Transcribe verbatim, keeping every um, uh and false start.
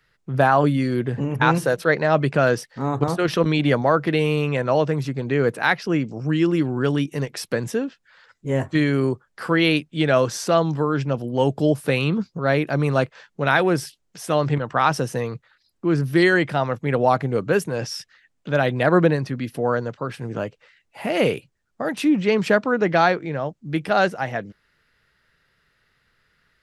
valued mm-hmm. assets right now, because uh-huh. with social media marketing and all the things you can do, it's actually really, really inexpensive yeah. to create, you know, some version of local fame, right? I mean, like when I was selling payment processing, it was very common for me to walk into a business that I'd never been into before, and the person would be like, hey, aren't you James Shepard, the guy, you know, because I had